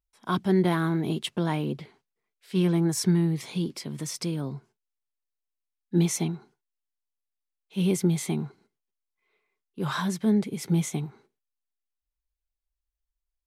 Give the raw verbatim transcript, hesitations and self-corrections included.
up and down each blade, feeling the smooth heat of the steel. Missing. He is missing. Your husband is missing.